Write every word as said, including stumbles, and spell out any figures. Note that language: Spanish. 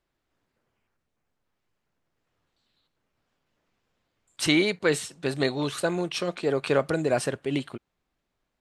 Sí, pues, pues me gusta mucho, quiero, quiero aprender a hacer películas.